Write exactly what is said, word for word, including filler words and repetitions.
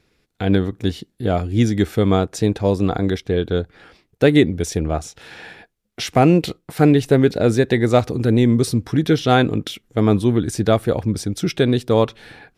eine wirklich ja, riesige Firma, zehntausende Angestellte, da geht ein bisschen was. Spannend fand ich damit, also sie hat ja gesagt, Unternehmen müssen politisch sein und wenn man so will, ist sie dafür auch ein bisschen zuständig dort.